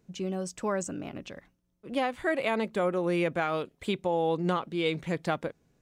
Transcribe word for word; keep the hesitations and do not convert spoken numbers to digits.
Juneau's tourism manager. Yeah, I've heard anecdotally about people not being picked up at